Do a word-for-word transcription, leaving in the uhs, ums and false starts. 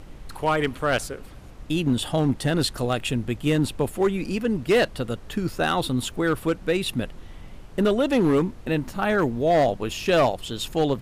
It's quite impressive. Eden's home tennis collection begins before you even get to the two thousand square foot basement. In the living room, an entire wall with shelves is full of